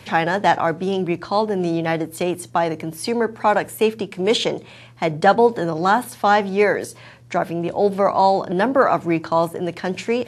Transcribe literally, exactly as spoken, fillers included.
China that are being recalled in the United States by the Consumer Product Safety Commission had doubled in the last five years, driving the overall number of recalls in the country